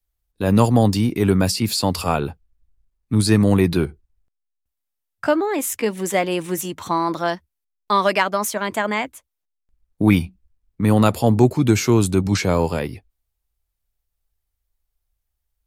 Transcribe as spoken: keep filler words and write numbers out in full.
La Normandie et le Massif central. Nous aimons les deux. Comment est-ce que vous allez vous y prendre? En regardant sur Internet? Oui, mais on apprend beaucoup de choses de bouche à oreille.